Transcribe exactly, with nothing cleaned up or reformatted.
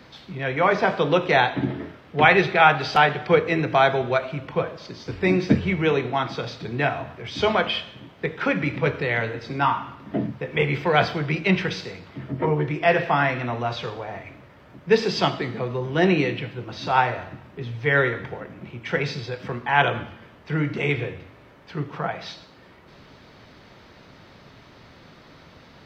You know, you always have to look at, why does God decide to put in the Bible what he puts? It's the things that he really wants us to know. There's so much that could be put there that's not, that maybe for us would be interesting or would be edifying in a lesser way. This is something, though, the lineage of the Messiah is very important. He traces it from Adam through David, through Christ.